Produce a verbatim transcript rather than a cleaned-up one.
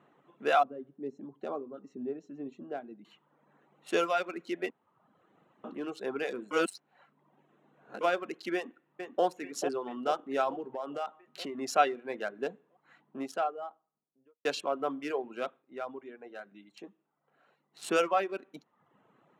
ve aday gitmesi muhtemel olan isimleri sizin için derledik. Survivor iki bin Yunus Emre Öz. Survivor iki bin on sekiz sezonundan Yağmur Van'da ki Nisa yerine geldi. Nisa da dört yaş Van'dan biri olacak Yağmur yerine geldiği için. Survivor